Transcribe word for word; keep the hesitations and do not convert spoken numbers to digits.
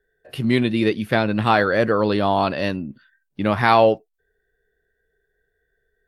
community that you found in higher ed early on, and, you know, how